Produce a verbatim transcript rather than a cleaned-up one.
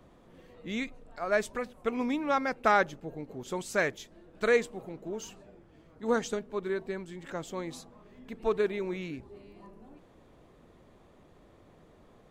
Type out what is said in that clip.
E, aliás, pra, pelo no mínimo a metade por concurso. São sete. Três por concurso. E o restante poderia termos indicações que poderiam ir